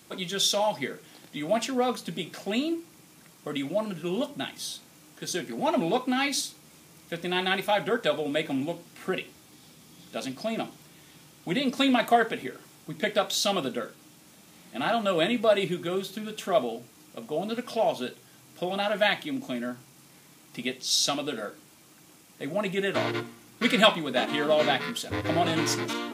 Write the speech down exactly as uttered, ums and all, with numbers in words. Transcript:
what you just saw here. Do you want your rugs to be clean, or do you want them to look nice? Because if you want them to look nice, fifty-nine ninety-five Dirt Devil will make them look pretty. Doesn't clean them. We didn't clean my carpet here. We picked up some of the dirt. And I don't know anybody who goes through the trouble of going to the closet, pulling out a vacuum cleaner to get some of the dirt. They want to get it all. We can help you with that here at All Vacuum Center. Come on in and see us.